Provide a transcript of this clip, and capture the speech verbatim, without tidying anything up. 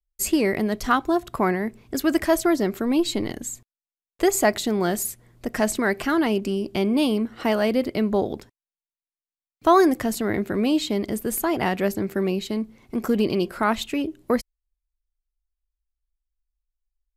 Here in the top left corner is where the customer's information is. This section lists the customer account I D and name highlighted in bold. Following the customer information is the site address information, including any cross street or